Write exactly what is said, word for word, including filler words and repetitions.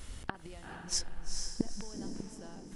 At the onions, let boil up and serve.